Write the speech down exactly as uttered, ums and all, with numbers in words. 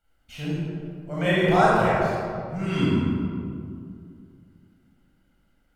Or maybe podcast. Hmm.